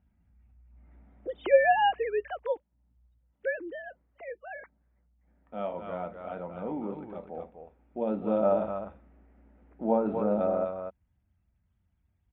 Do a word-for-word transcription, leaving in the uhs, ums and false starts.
Oh God, I don't know who was a couple. Was uh, was uh,